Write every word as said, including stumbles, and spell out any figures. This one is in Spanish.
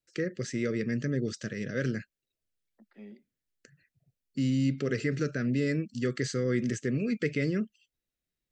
que pues sí, obviamente me gustaría ir a verla. Ok. Y por ejemplo, también yo que soy desde muy pequeño,